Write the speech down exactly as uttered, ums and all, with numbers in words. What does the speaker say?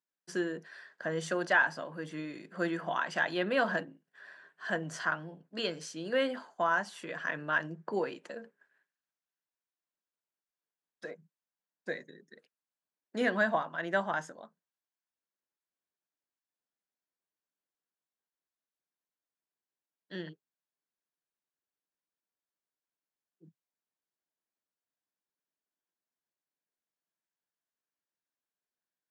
是可能休假的时候会去会去滑一下，也没有很很常练习，因为滑雪还蛮贵的。对对对对，你很会滑吗？你都滑什么？嗯